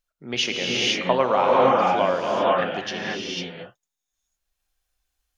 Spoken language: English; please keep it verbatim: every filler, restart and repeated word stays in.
Michigan, Colorado, Florida, and Virginia.